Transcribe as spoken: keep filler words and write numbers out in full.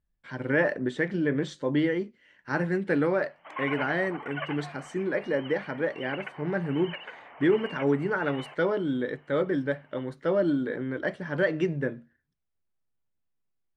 حراق بشكل مش طبيعي. عارف انت اللي هو، يا جدعان انتوا مش حاسين الاكل قد ايه حراق؟ يعرف هما الهنود بيبقوا متعودين على مستوى ال- التوابل ده، او مستوى ال- ان الاكل حراق جدا.